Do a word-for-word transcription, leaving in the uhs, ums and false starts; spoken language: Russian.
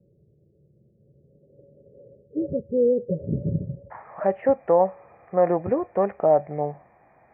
Хочу то, но люблю только одну.